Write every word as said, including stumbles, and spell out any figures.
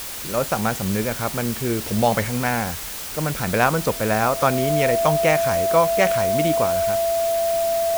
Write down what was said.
แล้วสามัญสำนึกอะครับมันคือผมมองไปข้างหน้าก็มันผ่านไปแล้วมันจบไปแล้วตอนนี้มีอะไรต้องแก้ไขก็แก้ไขไม่ดีกว่าเหรอครับ